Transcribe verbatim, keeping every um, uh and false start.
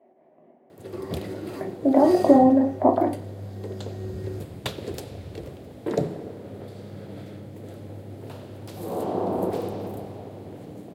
Дом клоуна. Пока.